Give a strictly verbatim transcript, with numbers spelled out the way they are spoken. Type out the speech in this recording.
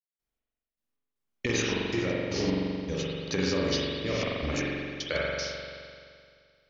És considerat un dels trets de la història majors experts.